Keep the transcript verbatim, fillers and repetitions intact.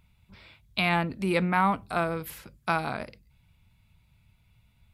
And the amount of uh,